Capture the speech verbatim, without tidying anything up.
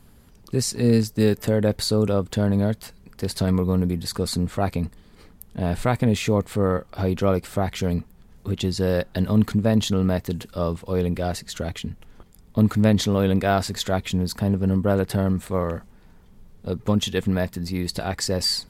This is the third episode of Turning Earth. This time we're going to be discussing fracking. Uh, fracking is short for hydraulic fracturing, which is a, an unconventional method of oil and gas extraction. Unconventional oil and gas extraction is kind of an umbrella term for a bunch of different methods used to access